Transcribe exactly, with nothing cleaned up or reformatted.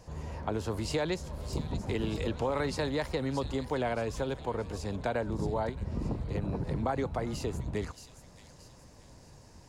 A los oficiales, el, el poder realizar el viaje y al mismo tiempo el agradecerles por representar al Uruguay en, en varios países del